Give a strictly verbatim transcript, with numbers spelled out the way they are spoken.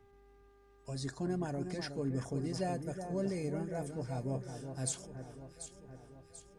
بازیکن مراکش گل به خودی زد و کل ایران رفت رو هوا از خوشحالی.